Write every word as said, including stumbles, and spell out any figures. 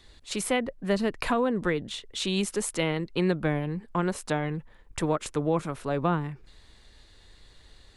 She said that at Cowan Bridge she used to stand in the burn on a stone to watch the water flow by.